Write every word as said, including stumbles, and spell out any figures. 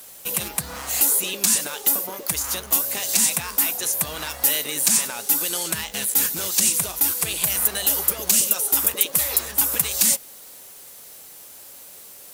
C minor, if I want Christian or Kurt Geiger, I just phone up the designer, doing all nighters, no days off, grey hairs and a little bit of weight loss, up a dick, up a dick.